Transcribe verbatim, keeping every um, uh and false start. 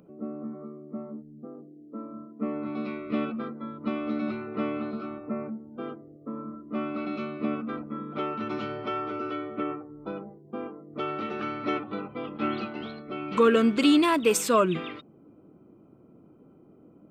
Golondrina de sol.